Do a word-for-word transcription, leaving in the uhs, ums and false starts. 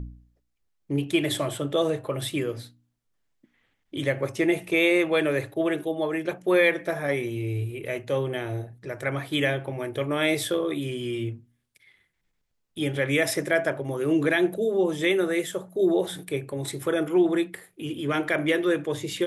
ni quiénes son, son todos desconocidos. Y la cuestión es que, bueno, descubren cómo abrir las puertas, hay, hay toda una, la trama gira como en torno a eso y, y en realidad se trata como de un gran cubo lleno de esos cubos que como si fueran Rubik y, y van cambiando de posición